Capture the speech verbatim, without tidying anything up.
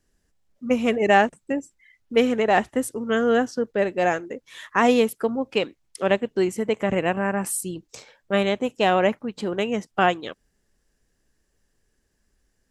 Me generaste, me generaste una duda súper grande. Ay, es como que, ahora que tú dices de carrera rara, sí. Imagínate que ahora escuché una en España.